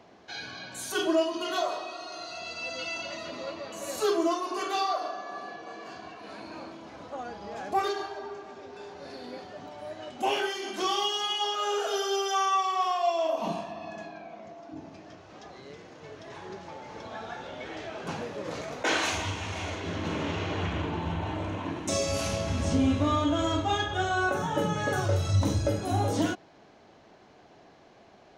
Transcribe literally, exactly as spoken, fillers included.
Sebelum tegak, sebelum tegak, paling paling Jibon